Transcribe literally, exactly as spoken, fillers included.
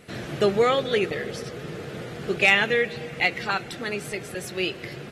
The world leaders who gathered at COP twenty-six this week